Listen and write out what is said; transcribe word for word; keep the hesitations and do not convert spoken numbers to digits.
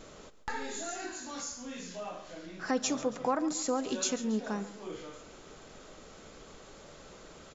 хочу попкорн соль и черника